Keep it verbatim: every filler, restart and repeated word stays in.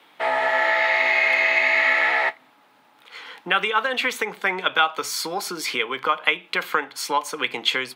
Now the other interesting thing about the sources here, we've got eight different slots that we can choose